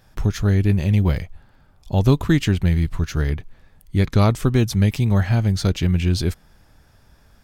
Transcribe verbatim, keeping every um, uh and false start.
portrayed in any way. Although creatures may be portrayed, yet God forbids making or having such images if